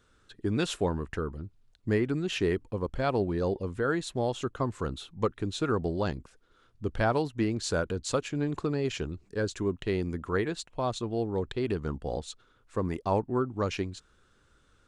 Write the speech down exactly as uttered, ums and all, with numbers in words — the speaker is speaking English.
In this form of turbine, made in the shape of a paddle wheel of very small circumference but considerable length, the paddles being set at such an inclination as to obtain the greatest possible rotative impulse from the outward rushing.